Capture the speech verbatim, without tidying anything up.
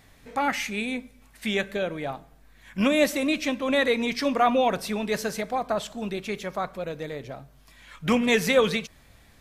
pașii fiecăruia. Nu este nici întuneric, nici umbra morții unde să se poată ascunde cei ce fac fără de legea. Dumnezeu zice,